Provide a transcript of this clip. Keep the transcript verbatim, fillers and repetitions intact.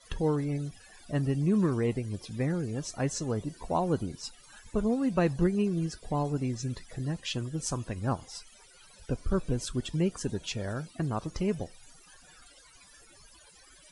inventorying and enumerating its various isolated qualities, but only by bringing these qualities into connection with something else, the purpose which makes it a chair and not a table.